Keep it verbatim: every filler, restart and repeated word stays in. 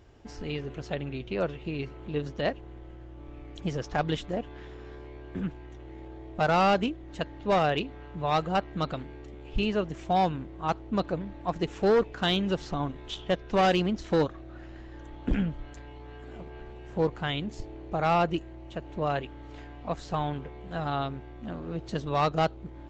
So he is the presiding deity, or he lives there, he is established there. Paradi Chatvari Vagatmakam. He is of the form Atmakam of the four kinds of sound. Chatvari means four. Four kinds. Paradi Chatvari of sound, um, which is Vagat,